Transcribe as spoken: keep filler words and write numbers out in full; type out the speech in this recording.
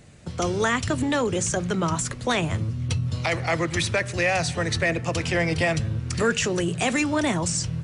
The lack of notice of the mosque plan. I, I would respectfully ask for an expanded public hearing again. Virtually everyone else